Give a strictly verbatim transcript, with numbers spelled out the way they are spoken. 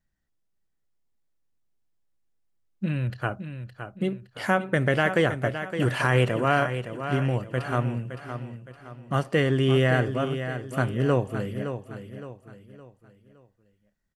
อืมครับอืมครับนี่ถ้าเป็นไปได้ก็อยากแบบอยู่ไทยแต่ว่ารีโมทไปทำออสเตรเลียหรือว่าฝั่งยุโรปอะไรเงี้ย